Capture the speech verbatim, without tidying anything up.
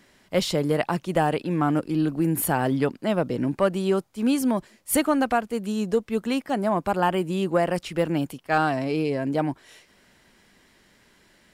è scegliere a chi dare in mano il guinzaglio. E va bene, un po' di ottimismo. Seconda parte di Doppio Clic, andiamo a parlare di guerra cibernetica e andiamo